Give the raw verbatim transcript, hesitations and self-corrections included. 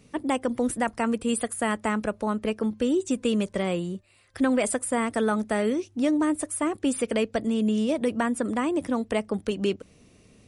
អត់ដែលកំពុងស្ដាប់កម្មវិធីសិក្សាតាមប្រព័ន្ធព្រះគម្ពីរជាទីមេត្រីក្នុងវគ្គសិក្សាកន្លងទៅយើងបានសិក្សាពីសេចក្តីពិតនានាដោយបានសម្ដែងនៅក្នុងព្រះគម្ពីរប៊ីប